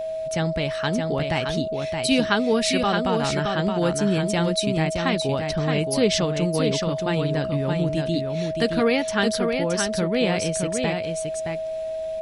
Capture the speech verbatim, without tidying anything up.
将被韩国代替。据韩国时报的报道呢，韩国今年将取代泰国成为最受中国游客欢迎的旅游目的地。The Korea Times reports Korea is expected